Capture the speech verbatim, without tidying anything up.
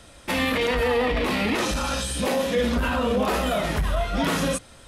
Smoking marijuana.